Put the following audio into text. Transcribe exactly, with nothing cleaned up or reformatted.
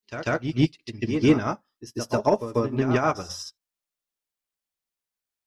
Tag liegt im Jänner des darauffolgenden Jahres.